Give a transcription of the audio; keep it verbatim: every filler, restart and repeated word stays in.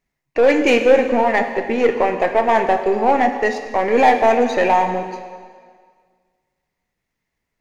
Tondi kõrghoonete piirkonda kavandatud hoonetest on ülekaalus elamud.